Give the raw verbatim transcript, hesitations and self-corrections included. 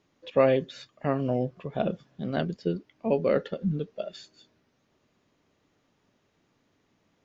Tribes are known to have inhabited Alberta in the past.